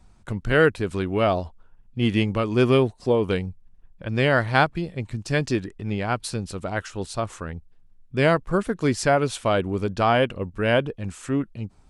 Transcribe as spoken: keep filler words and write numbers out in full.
comparatively well, needing but little clothing, and they are happy and contented in the absence of actual suffering. They are perfectly satisfied with a diet of bread and fruit and